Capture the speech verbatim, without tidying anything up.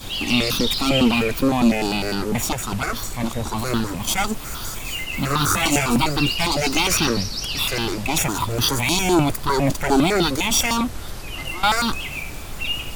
שהתקלנו בה אתמול בסוף הבית, ואנחנו חוזרים עכשיו. ברמחה זה עבד במתפל לגשם, של גשם, אנחנו שובעים, מתפלמים לגשם, אבל